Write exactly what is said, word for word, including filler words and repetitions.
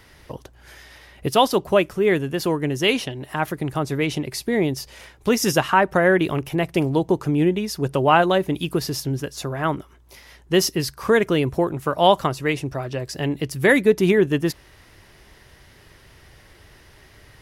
world. It's also quite clear that this organization, African Conservation Experience, places a high priority on connecting local communities with the wildlife and ecosystems that surround them. This is critically important for all conservation projects, and it's very good to hear that this